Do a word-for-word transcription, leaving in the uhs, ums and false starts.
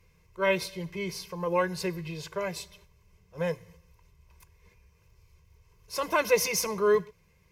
Grace to you and peace from our Lord and Savior Jesus Christ. Amen. Sometimes I see some group